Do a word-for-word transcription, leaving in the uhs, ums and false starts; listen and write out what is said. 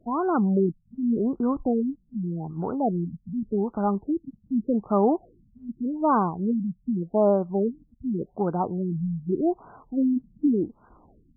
đó là một trong những yếu tố mà mỗi lần đi tố bronchit trên sân khấu, khán giả như được trở về với sự của đại ngàn Hùng Vũ, Vương Thị